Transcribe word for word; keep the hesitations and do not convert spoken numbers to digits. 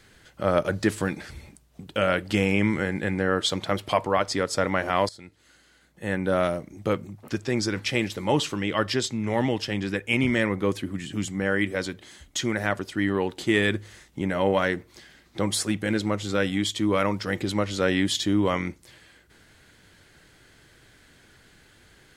uh, a different uh, game, and, and there are sometimes paparazzi outside of my house, and and uh, but the things that have changed the most for me are just normal changes that any man would go through who's, who's married, has a two and a half or three year old kid. You know, I don't sleep in as much as I used to. I don't drink as much as I used to. Um,